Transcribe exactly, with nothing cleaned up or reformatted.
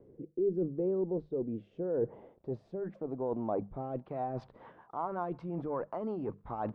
It is available, so be sure to search for the Golden Mike Podcast on iTunes or any podcast